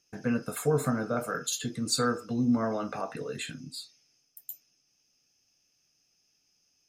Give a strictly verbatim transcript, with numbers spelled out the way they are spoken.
have been at the forefront of efforts to conserve blue marlin populations.